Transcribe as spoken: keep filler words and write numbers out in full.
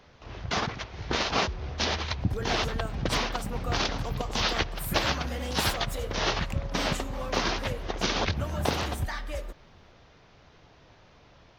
Gwilla, gwilla, smoker, smoker, smoker, smoker. Feel my man ain't salted. Need you or rapid. No one's gonna stack it.